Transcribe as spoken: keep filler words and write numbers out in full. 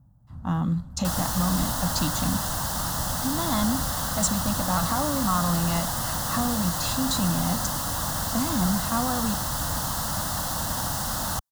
um, take that moment of teaching. And then, as we think about how are we modeling it, how are we teaching it, then how are we